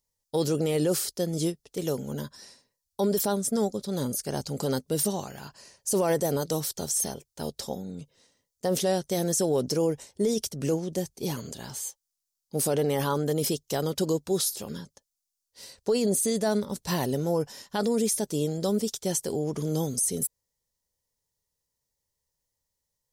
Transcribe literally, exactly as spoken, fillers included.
och drog ner luften djupt i lungorna. Om det fanns något hon önskade att hon kunnat bevara så var det denna doft av sälta och tång. Den flöt i hennes ådror likt blodet i andras. Hon förde ner handen i fickan och tog upp ostronet. På insidan av pärlemor hade hon ristat in de viktigaste ord hon någonsin.